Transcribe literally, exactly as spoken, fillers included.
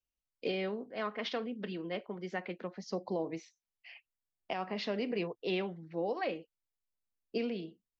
Eu, é uma questão de brio, né? Como diz aquele professor Clovis. É uma questão de brio. Eu vou ler e li.